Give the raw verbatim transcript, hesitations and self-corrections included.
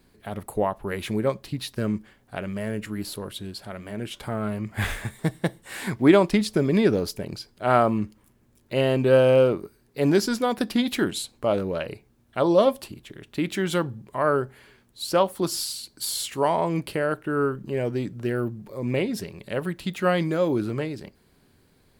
out of cooperation. We don't teach them how to manage resources, how to manage time. We don't teach them any of those things. Um, and uh, and this is not the teachers, by the way. I love teachers. Teachers are are selfless, strong character. You know, they they're amazing. Every teacher I know is amazing.